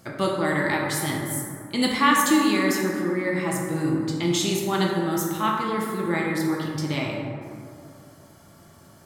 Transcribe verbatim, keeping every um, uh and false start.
a book learner ever since. In the past two years, her career has boomed, and she's one of the most popular food writers working today.